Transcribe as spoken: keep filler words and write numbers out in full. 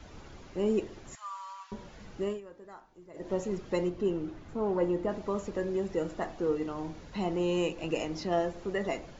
then you, so then you will turn out it's like the person is panicking. So when you tell people certain news, they'll start to, you know, panic and get anxious. So that's like